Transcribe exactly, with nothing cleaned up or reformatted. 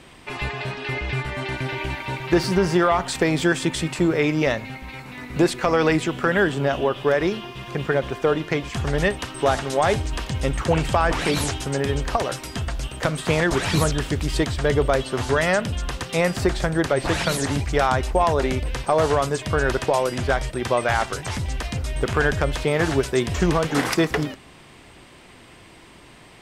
This is the Xerox Phaser sixty-two eighty N. This color laser printer is network ready, can print up to thirty pages per minute, black and white, and twenty-five pages per minute in color. Comes standard with two hundred fifty-six megabytes of RAM and six hundred by six hundred E P I quality. However, on this printer, the quality is actually above average. The printer comes standard with a two hundred fifty